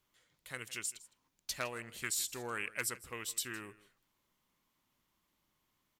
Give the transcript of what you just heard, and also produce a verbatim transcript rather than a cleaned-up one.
kind of just telling his story as opposed to